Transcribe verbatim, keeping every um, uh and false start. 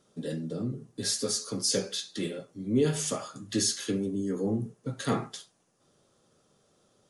Ländern ist das Konzept der Mehrfachdiskriminierung bekannt.